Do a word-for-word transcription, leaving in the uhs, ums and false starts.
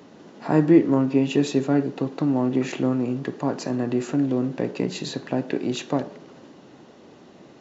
hybrid mortgages divide the total mortgage loan into parts and A different loan package is applied to each part